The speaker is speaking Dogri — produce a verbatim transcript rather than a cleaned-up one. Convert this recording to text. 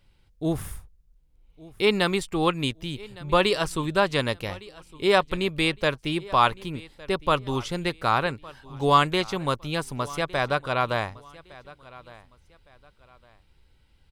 उफ्फ, एह् नमीं स्टोर नीति बड़ी असुविधाजनक ऐ। एह् अपनी बेतरतीब पार्किंग ते प्रदूशन दे कारण गुआंढै च मतियां समस्यां पैदा करा दा ऐ।